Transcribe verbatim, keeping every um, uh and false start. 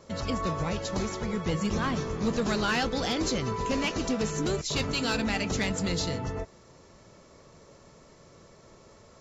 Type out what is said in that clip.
is the right choice for your busy life. With a reliable engine connected to a smooth shifting automatic transmission.